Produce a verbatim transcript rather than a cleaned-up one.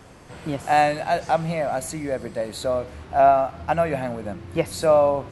Yes. And I, I'm here. I see you every day, so uh, I know you hang with them. Yes. So